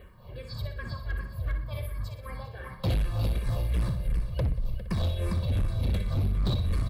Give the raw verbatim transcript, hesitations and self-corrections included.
E a gente vai passar um formato super interessante no L H.